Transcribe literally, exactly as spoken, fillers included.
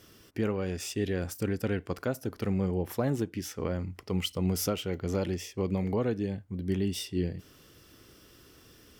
Первая серия Storytel подкаста, который мы в офлайн записываем, потому что мы с Сашей оказались в одном городе, в Тбилиси.